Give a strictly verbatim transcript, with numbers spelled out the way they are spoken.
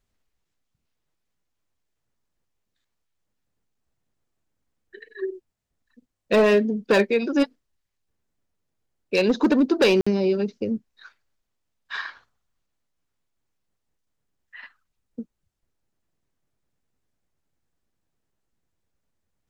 É, espero que ele não, seja- ele não escuta muito bem, né? Aí eu acho que.